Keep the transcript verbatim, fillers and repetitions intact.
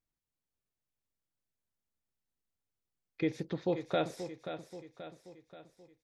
Porque se tu for ficar,